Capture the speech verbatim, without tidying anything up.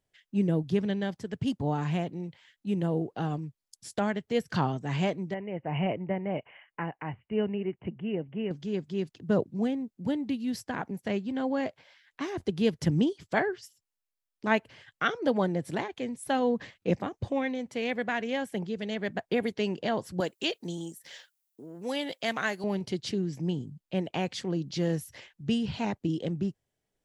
you know, given enough to the people. I hadn't, you know, um, started this cause. I hadn't done this. I hadn't done that. I, I still needed to give, give, give, give. But when, when do you stop and say, you know what? I have to give to me first. Like, I'm the one that's lacking. So if I'm pouring into everybody else and giving every, everything else what it needs, when am I going to choose me and actually just be happy and be